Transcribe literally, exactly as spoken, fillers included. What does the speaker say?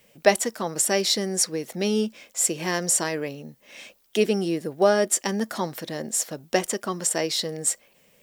Better conversations with me, Siham Cyrene, giving you the words and the confidence for better conversations